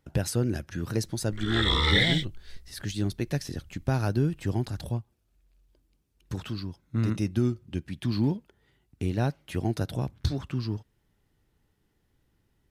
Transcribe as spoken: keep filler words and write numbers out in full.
La personne la plus responsable du monde, monde, c'est ce que je dis dans le spectacle, c'est-à-dire que tu pars à deux, tu rentres à trois. Pour toujours. Mmh. T'étais deux depuis toujours, et là, tu rentres à trois pour toujours.